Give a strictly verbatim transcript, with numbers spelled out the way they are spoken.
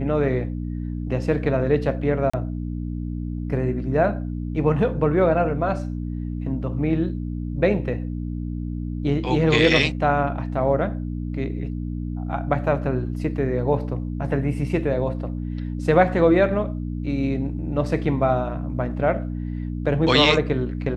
terminó de, de hacer que la derecha pierda credibilidad y volvió, volvió a ganar el M A S en dos mil veinte. Y, okay. y es el gobierno que está hasta ahora, que va a estar hasta el siete de agosto, hasta el diecisiete de agosto. Se va este gobierno y no sé quién va, va a entrar, pero es muy Oye. probable que el, que el